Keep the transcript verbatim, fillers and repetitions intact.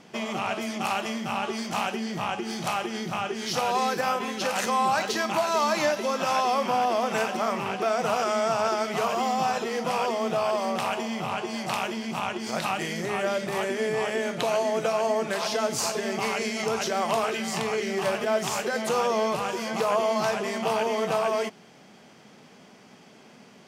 شادم که خاک پای غلامان پنبرم یا علی مولا علی علی بالا نشستگی و جهان زیر دست تو یا علی مولا